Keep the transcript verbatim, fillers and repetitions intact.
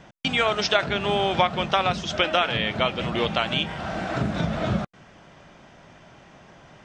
Nu știu dacă nu va conta la suspendare galbenul lui Otani.